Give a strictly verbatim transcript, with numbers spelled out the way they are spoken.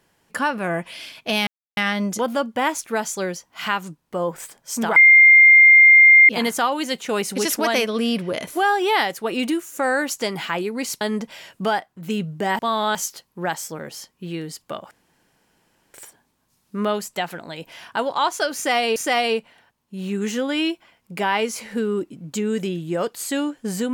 cover. And, and well, the best wrestlers have both styles. Right. Yeah. And it's always a choice. It's which just what one, they lead with. Well, yeah, it's what you do first and how you respond. But the best wrestlers use both. Most definitely. I will also say, say usually guys who do the Yotsu Zuma